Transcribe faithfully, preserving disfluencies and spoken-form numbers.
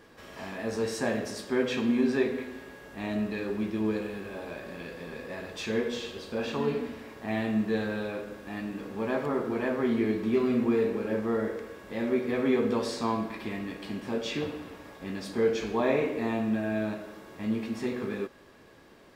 Uh, as I said, it's a spiritual music, and uh, we do it at a, at a church especially. And uh, and whatever whatever you're dealing with, whatever every every of those songs can can touch you in a spiritual way, and uh, and you can take of it.